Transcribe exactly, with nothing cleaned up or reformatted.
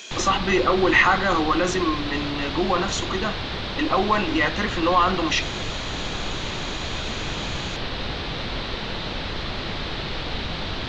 صاحبي اول حاجه هو لازم من جوه نفسه كده الاول يعترف ان هو عنده مشكله.